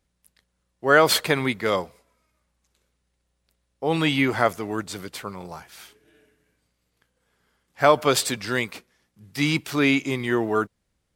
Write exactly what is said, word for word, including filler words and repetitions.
Where else can we go? Only you have the words of eternal life. Help us to drink deeply in your word.